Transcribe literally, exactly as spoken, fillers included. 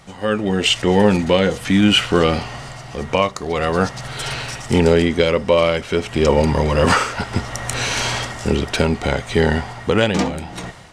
hardware store and buy a fuse for a, a buck or whatever, you know, you gotta buy fifty of them or whatever. There's a ten pack here. But anyway,